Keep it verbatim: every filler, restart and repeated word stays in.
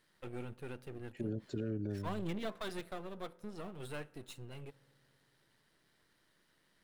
görüntü üretebilir. Üretebilir. Şu an yeni yapay zekalara baktığınız zaman özellikle Çin'den